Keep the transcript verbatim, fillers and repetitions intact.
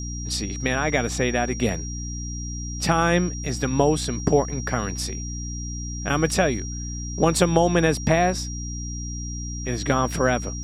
Let's see, man, I got to say that again. Time is the most important currency. And I'm going to tell you, once a moment has passed, it is gone forever.